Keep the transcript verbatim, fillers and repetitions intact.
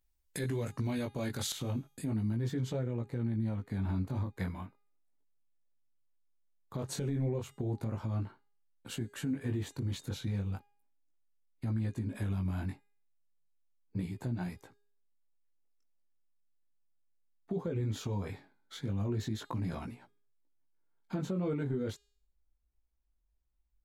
Edward majapaikassaan, jonne menisin sairaalakäynnin jälkeen häntä hakemaan. Katselin ulos puutarhaan, syksyn edistymistä siellä, ja mietin elämääni, niitä näitä. Puhelin soi, siellä oli siskoni Anja. Hän sanoi lyhyesti,